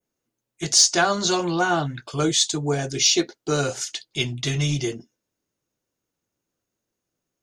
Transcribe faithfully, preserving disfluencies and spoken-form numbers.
It stands on land close to where the ship berthed in Dunedin.